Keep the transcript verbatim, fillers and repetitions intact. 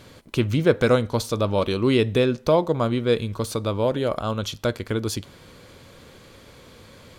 che vive però in Costa d'Avorio. Lui è del Togo ma vive in Costa d'Avorio, a una città che credo si